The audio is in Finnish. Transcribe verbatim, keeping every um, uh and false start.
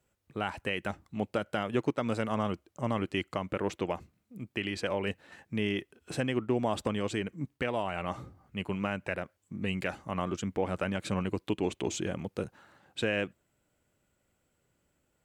lähteitä, mutta että joku tämmöisen analy- analytiikkaan perustuva tili se oli, niin se niin kuin dumasi ton Josin pelaajana, niin kuin mä en tiedä minkä analyysin pohjalta, en jaksanut niin kuin tutustua siihen, mutta se